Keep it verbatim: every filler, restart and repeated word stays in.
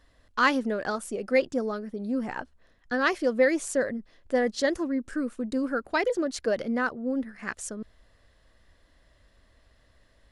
I have known Elsie a great deal longer than you have, and I feel very certain that a gentle reproof would do her quite as much good and not wound her half so much.